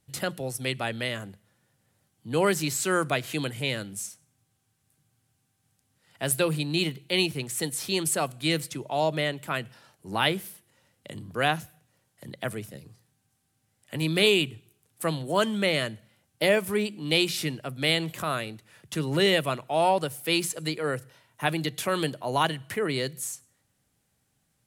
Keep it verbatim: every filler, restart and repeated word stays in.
temples made by man, nor is he served by human hands, as though he needed anything, since he himself gives to all mankind life and breath and everything. And he made from one man every nation of mankind to live on all the face of the earth, having determined allotted periods